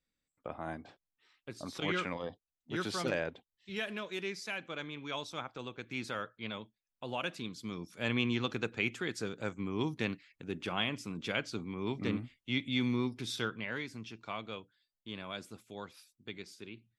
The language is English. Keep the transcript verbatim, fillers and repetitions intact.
behind, it's, unfortunately, so you're, which you're is from, sad. Yeah, no, it is sad. But I mean, we also have to look at these are, you know, a lot of teams move. And I mean, you look at the Patriots have, have moved, and the Giants and the Jets have moved, mm-hmm. and you, you move to certain areas in Chicago, you know, as the fourth biggest city